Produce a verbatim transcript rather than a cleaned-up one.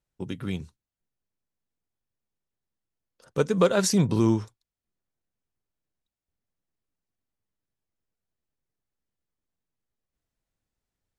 will be green. But, the, but I've seen blue.